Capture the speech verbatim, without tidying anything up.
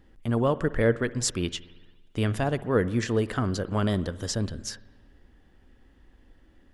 In a well-prepared written speech, the emphatic word usually comes at one end of the sentence.